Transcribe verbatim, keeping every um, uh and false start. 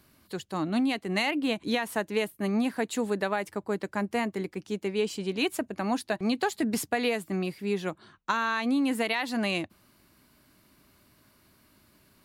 что ну нет энергии, я, соответственно, не хочу выдавать какой-то контент или какие-то вещи делиться, потому что не то, что бесполезными их вижу, а они не заряжены.